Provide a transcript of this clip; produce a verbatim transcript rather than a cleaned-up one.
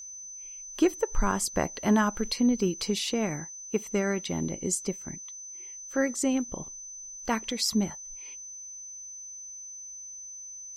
Give the prospect an opportunity to share if their agenda is different. For example, Doctor Smith,